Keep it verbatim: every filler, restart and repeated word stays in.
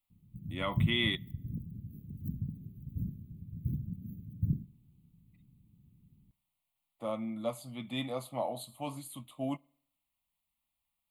Ja, okay. Dann lassen wir den erstmal außen vor. Siehst du Tod